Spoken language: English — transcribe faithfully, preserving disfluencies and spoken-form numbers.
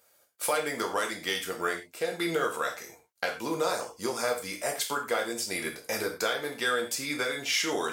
Finding the right engagement ring can be nerve-wracking. At Blue Nile, you'll have the expert guidance needed and a diamond guarantee that ensures